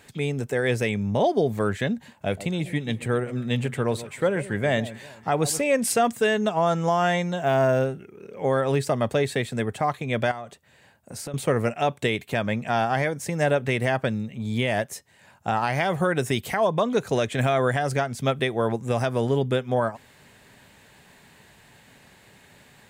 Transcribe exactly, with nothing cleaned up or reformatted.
mean that there is a mobile version of Teenage Mutant Ninja Turtles Shredder's Revenge. I was seeing something online, uh, or at least on my PlayStation, they were talking about some sort of an update coming. Uh, I haven't seen that update happen yet. Uh, I have heard that the Cowabunga collection, however, has gotten some update where they'll have a little bit more